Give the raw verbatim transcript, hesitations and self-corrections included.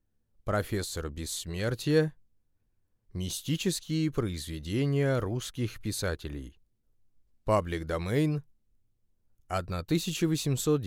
Профессор бессмертия. Мистические произведения русских писателей. Паблик Домейн. тысяча восемьсот